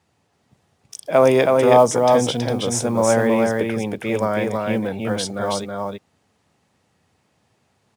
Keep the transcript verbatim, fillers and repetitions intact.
Elliot, Elliot draws, draws attention, attention to the similarities, similarities between, between feline and human, human personality. personality.